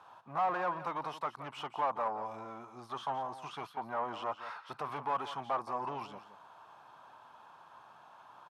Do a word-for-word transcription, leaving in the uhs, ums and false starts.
No ale ja bym tego też tak nie przekładał. Zresztą słusznie wspomniałeś, że, że te wybory się bardzo różnią.